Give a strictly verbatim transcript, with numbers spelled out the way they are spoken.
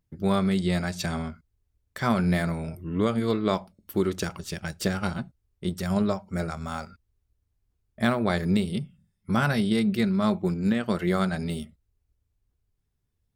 bunga me yen acama. Ka oneno lwaki olok pud ocako cek aceka i jang olok me lamal. En owayo ni man aye gin ma obuneko ryona ni.